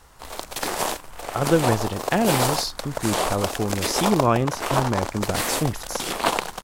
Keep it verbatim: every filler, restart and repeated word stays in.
Other resident animals include California sea lions and American black swifts.